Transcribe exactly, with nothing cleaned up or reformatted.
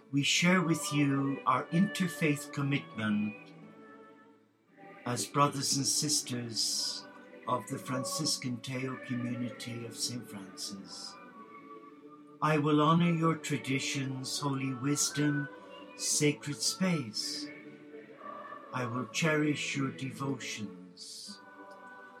we share with you our interfaith commitment as brothers and sisters of the Franciscan Teo community of Saint Francis. I will honor your traditions, holy wisdom, sacred space. I will cherish your devotions.